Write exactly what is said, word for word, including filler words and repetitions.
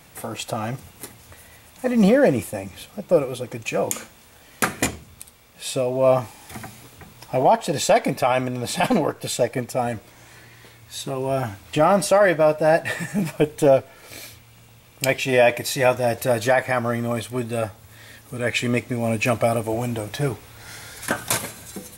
first time. I didn't hear anything, so I thought it was like a joke. So uh, I watched it a second time, and then the sound worked the second time. So uh, John, sorry about that, but uh, actually yeah, I could see how that uh, jackhammering noise would uh, would actually make me want to jump out of a window too.